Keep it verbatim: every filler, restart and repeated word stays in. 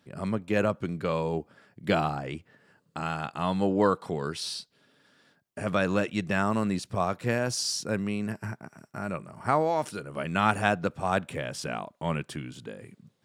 I'm a get up and go guy. Uh, I'm a workhorse. Have I let you down on these podcasts? I mean, I don't know. How often have I not had the podcasts out on a Tuesday?